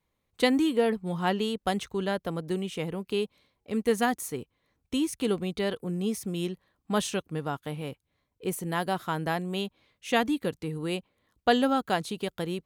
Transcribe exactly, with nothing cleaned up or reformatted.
चंडीगढ़, मोहाली, पंचकूला तमद्दुनी शहरों के इम्तिज़ाज से तीस किलोमीटर उन्नीस मील मशरक़ में वाक़ है। इस नागा ख़ानदान में शादी करते हुए पल्लवा कांची के क़रीब